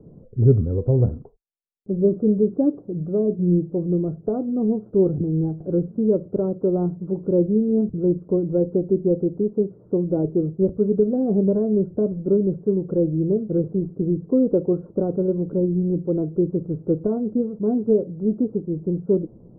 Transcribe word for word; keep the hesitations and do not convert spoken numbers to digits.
Людмила Павленко. За сімдесят два дні повномасштабного вторгнення Росія втратила в Україні близько двадцять п'ять тисяч солдатів. Як повідомляє Генеральний штаб Збройних сил України, російські військові також втратили в Україні понад тисячу сто танків, майже дві тисячі сімсот